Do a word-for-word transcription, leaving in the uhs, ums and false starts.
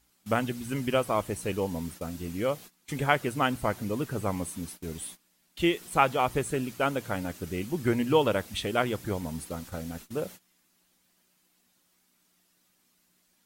bence bizim biraz A F S'li olmamızdan geliyor. Çünkü herkesin aynı farkındalığı kazanmasını istiyoruz. Ki sadece A F S'lilikten de kaynaklı değil. Bu gönüllü olarak bir şeyler yapıyor olmamızdan kaynaklı.